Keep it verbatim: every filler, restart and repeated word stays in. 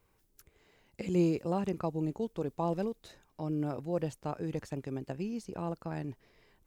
Eli Lahden kaupungin kulttuuripalvelut on vuodesta yhdeksänkymmentäviisi alkaen